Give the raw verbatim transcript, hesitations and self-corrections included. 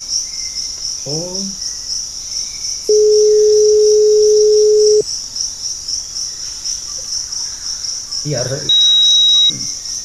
Oh. Iya harus.